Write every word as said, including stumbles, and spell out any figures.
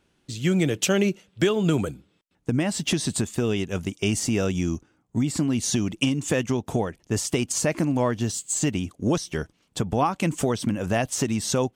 Union attorney Bill Newman. The Massachusetts affiliate of the A C L U recently sued in federal court the state's second largest city, Worcester, to block enforcement of that city's so